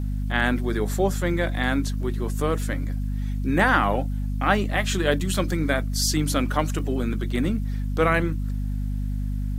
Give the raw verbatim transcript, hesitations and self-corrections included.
and with your fourth finger and with your third finger. Now, I actually I do something that seems uncomfortable in the beginning, but I'm